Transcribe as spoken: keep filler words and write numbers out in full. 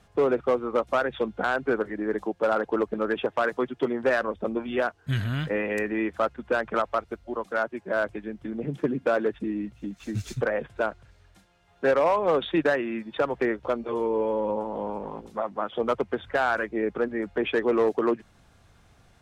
le cose da fare sono tante, perché devi recuperare quello che non riesci a fare poi tutto l'inverno stando via, uh-huh. e devi fare tutta anche la parte burocratica che gentilmente l'Italia ci, ci, ci, ci presta. Però sì, dai, diciamo che quando ma, ma sono andato a pescare, che prendi il pesce quello, quello